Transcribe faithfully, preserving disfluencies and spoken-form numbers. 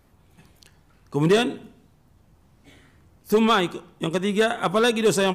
Kemudian tsumma yang ketiga, apalagi dosa yang